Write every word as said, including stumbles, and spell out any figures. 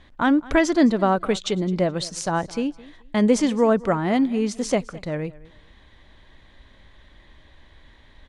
I'm president of our Christian Endeavour Society, and this is Roy Bryan. He's the secretary.